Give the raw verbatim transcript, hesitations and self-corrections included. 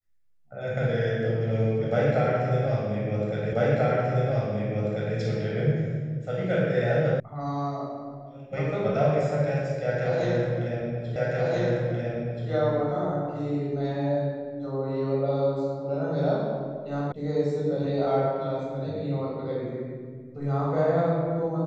अरे तुम लोग भाई काटते देखो, हम भी बहुत कर रहे भाई, काटते देखो हम भी बहुत कर रहे छोटे में। सभी करते हैं यार बच। हाँ और कोई मतलब बताओ किसका क्या क्या क्या अरे किया है तुमने, कुछ क्या क्या अरे किया है तुमने, कुछ क्या बताओ। हुआ ना कि मैं जो ये वाला स्कूल है ना मेरा, यहाँ ठीक है, इससे पहले आर्ट क्लास मैंने कहीं और पे करी थी। तो यहाँ पे आया तो